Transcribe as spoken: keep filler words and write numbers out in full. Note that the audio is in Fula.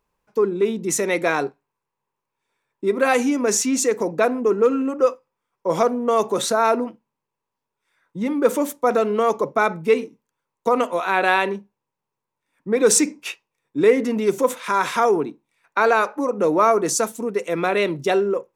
to leydi Senegal. Ibrahima Cissé ko gando lolluɗo o honno ko Salum. Yimɓe fof padanno ko Pape Gueye kono o arani. Miɗo sikki leydi ndi fof ha hawri ala ɓurɗo wawde safrude e Marème Diallo